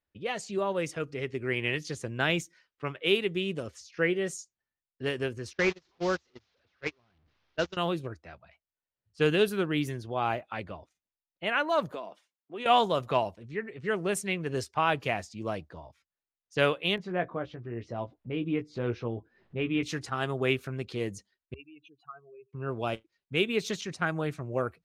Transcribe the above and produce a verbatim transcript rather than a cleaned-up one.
Yes, you always hope to hit the green, and it's just a nice, from A to B, the straightest, the, the, the straightest course is a straight line. Doesn't always work that way. So those are the reasons why I golf. And I love golf. We all love golf. If you're if you're listening to this podcast, you like golf. So answer that question for yourself. Maybe it's social. Maybe it's your time away from the kids. Maybe it's your time away from your wife. Maybe it's just your time away from work.